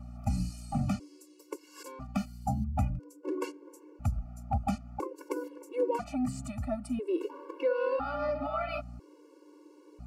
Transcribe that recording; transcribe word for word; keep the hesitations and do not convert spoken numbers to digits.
You're watching Stuco T V. Good morning.